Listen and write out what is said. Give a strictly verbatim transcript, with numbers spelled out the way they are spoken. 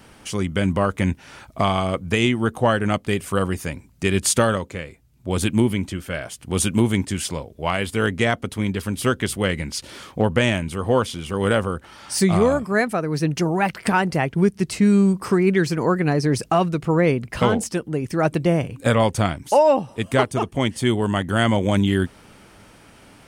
Actually, Ben Barkin, uh, they required an update for everything. Did it start okay? Was it moving too fast? Was it moving too slow? Why is there a gap between different circus wagons or bands or horses or whatever? So your uh, grandfather was in direct contact with the two creators and organizers of the parade constantly oh, throughout the day? At all times. Oh! It got to the point, too, where my grandma one year